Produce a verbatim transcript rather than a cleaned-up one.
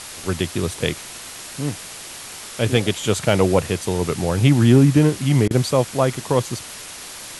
ridiculous take. Hmm. I think it's just kind of what hits a little bit more. And he really didn't, he made himself like across this